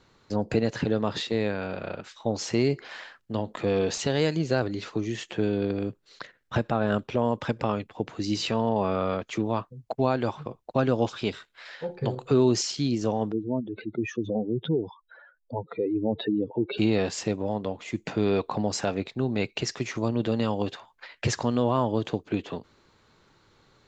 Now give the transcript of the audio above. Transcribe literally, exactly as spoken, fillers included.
Ils ont pénétré le marché euh, français. Donc, euh, c'est réalisable. Il faut juste euh, préparer un plan, préparer une proposition, euh, tu vois, quoi leur, quoi leur offrir. Ok, Donc, eux aussi, ils auront besoin de quelque chose en retour. Donc, euh, ils vont te dire, OK, euh, c'est bon, donc tu peux commencer avec nous, mais qu'est-ce que tu vas nous donner en retour? Qu'est-ce qu'on aura en retour plutôt?